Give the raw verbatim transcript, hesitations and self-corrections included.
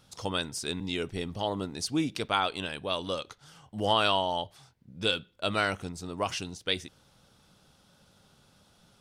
comments in the European Parliament this week about, you know, well, look, why are the Americans and the Russians basically